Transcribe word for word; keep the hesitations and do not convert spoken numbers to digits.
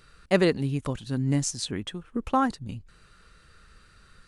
Evidently he thought it unnecessary to reply to me.